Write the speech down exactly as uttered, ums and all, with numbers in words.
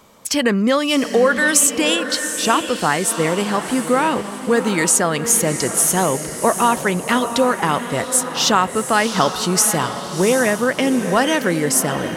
Hit a million orders stage? Shopify's there to help you grow. Whether you're selling scented soap or offering outdoor outfits, Shopify helps you sell. Wherever and whatever you're selling,